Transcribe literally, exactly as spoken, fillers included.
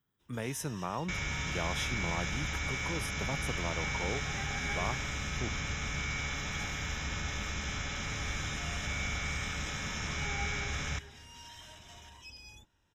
Mason Mount, ďalší mladík, kokos, dvadsaťdva rokov, dva, uf.